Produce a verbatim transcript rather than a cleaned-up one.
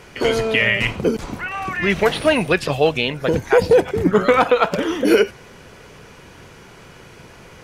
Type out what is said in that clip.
It was gay. Reeve, weren't you playing Blitz the whole game? Like the past two